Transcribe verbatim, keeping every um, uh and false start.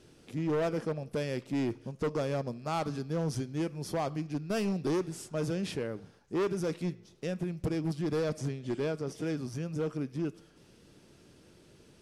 que olha que eu não tenho aqui, não estou ganhando nada de nenhum zineiro, não sou amigo de nenhum deles, mas eu enxergo. Eles aqui, entre empregos diretos e indiretos, as três usinas, eu acredito